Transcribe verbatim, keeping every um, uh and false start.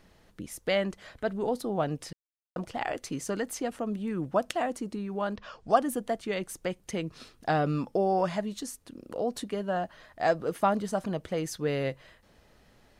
be spent, but we also want some clarity. So let's hear from you. What clarity do you want? What is it that you're expecting? Um, or have you just altogether uh, found yourself in a place where